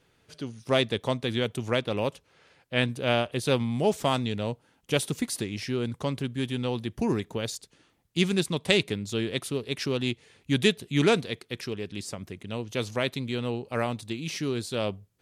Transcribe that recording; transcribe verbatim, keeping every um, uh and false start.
have to write the context, you have to write a lot. And uh, it's a more fun, you know, just to fix the issue and contribute, you know, the pull request, even if it's not taken. So you actually, you did, you learned actually at least something, you know, just writing, you know, around the issue is uh,